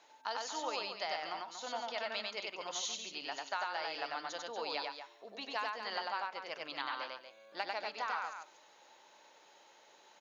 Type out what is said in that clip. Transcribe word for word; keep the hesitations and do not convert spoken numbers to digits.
Al suo interno sono chiaramente riconoscibili la stalla e la mangiatoia, ubicate nella parte terminale. La cavità